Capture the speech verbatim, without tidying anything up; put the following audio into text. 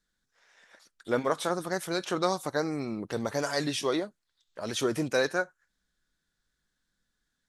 لما رحت شغلت في مكان فرنتشر ده، فكان كان مكان عالي شويه، عالي شويتين ثلاثه.